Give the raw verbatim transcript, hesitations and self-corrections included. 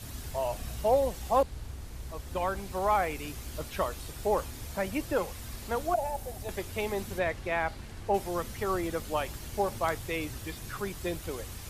a whole host of garden variety of charge support. How you doing? Now what happens if it came into that gap over a period of like four or five days, just creeped into it?